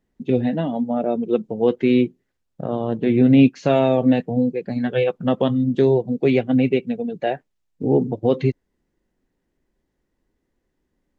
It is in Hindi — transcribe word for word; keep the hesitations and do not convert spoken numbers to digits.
जो है ना हमारा मतलब बहुत ही अ, जो यूनिक सा, मैं कहूँ कि कहीं ना कहीं अपनापन जो हमको यहाँ नहीं देखने को मिलता है, वो बहुत ही